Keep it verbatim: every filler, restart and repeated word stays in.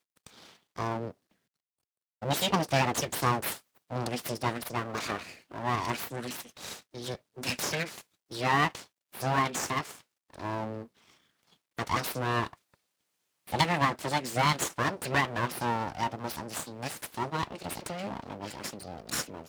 Ähm, mir fehlt noch der ganze Zeit und richtig der richtige Macher. Aber er ist ein richtig, der Chef, Jörg, so ein Chef, ähm, hat erstmal, der Level war tatsächlich sehr entspannt, die meinten auch so, ja, du musst ein bisschen Mist vorbereiten für das Interview, und dann war ich auch schon so, ich meine,